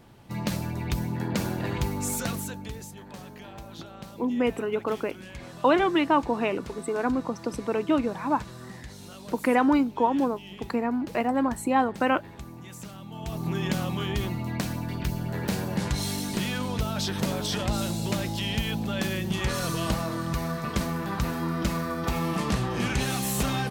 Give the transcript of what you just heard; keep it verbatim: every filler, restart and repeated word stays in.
Un metro, yo creo que hubiera obligado a cogerlo, porque si no era muy costoso, pero yo lloraba, porque era muy incómodo, porque era, era demasiado, pero